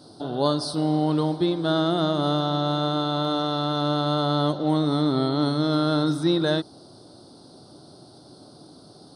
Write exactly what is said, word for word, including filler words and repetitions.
الرسول بما أنزل